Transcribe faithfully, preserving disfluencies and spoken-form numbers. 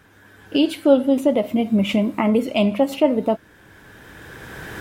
Each fulfills a definite mission and is entrusted with a